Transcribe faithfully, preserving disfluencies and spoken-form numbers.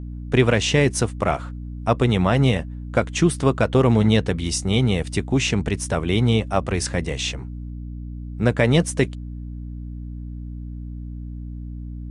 превращается в прах, а понимание, как чувство, которому нет объяснения в текущем представлении о происходящем. Наконец-таки,